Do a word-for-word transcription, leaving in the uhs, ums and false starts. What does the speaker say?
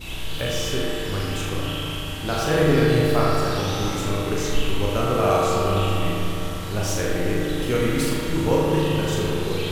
S maiuscola. La serie della mia infanzia con cui sono cresciuto guardandola solo in tivù, la serie che ho rivisto più volte in assoluto.